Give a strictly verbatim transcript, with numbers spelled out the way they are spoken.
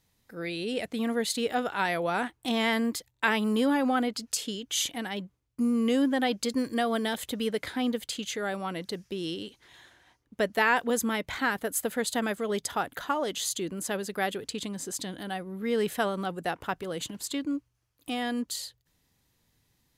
degree at the University of Iowa, and I knew I wanted to teach, and I knew that I didn't know enough to be the kind of teacher I wanted to be. But that was my path. That's the first time I've really taught college students. I was a graduate teaching assistant, and I really fell in love with that population of students. And